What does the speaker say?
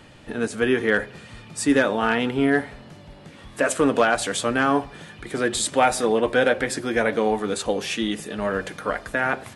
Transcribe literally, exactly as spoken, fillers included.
in this video here. See that line here? That's from the blaster. So now, because I just blasted a little bit, I basically got to go over this whole sheath in order to correct that.